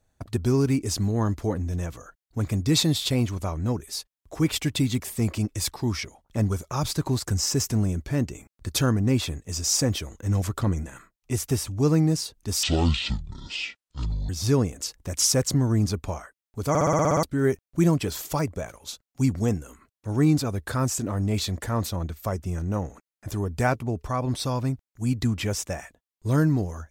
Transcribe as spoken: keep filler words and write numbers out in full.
Adaptability is more important than ever. When conditions change without notice, quick strategic thinking is crucial. And with obstacles consistently impending, determination is essential in overcoming them. It's this willingness, decisiveness, and resilience that sets Marines apart. With our spirit, we don't just fight battles, we win them. Marines are the constant our nation counts on to fight the unknown. And through adaptable problem solving, we do just that. Learn more